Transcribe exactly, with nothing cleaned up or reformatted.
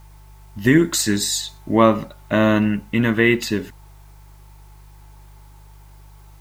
Zeuxis was an innovative